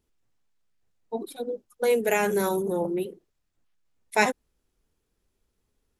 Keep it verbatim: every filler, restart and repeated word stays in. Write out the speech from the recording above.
Porque eu não vou lembrar, não, o nome. Faz